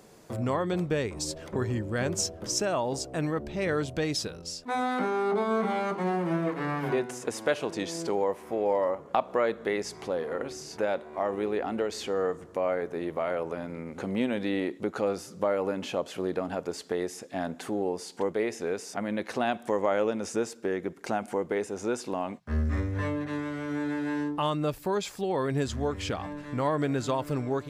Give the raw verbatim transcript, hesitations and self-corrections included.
Norman Base, where he rents, sells, and repairs bases. It's a specialty store for upright bass players that are really underserved by the violin community because violin shops really don't have the space and tools for basses. I mean, a clamp for a violin is this big, a clamp for a bass is this long. On the first floor in his workshop, Norman is often working